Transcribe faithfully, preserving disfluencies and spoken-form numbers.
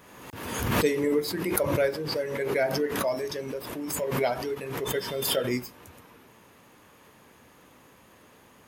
The university comprises the undergraduate college and the School for Graduate and Professional Studies.